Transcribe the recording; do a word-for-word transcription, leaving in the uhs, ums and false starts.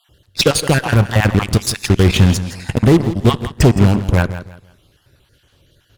just got out of bad rental situations, and they would look to rent prep